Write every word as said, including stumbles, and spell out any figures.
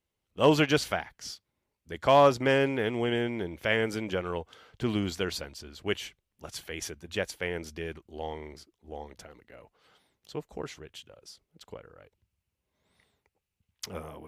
Those are just facts. They cause men and women and fans in general to lose their senses, which, let's face it, the Jets fans did long, long time ago. So, of course, Rich does. That's quite all right. Uh,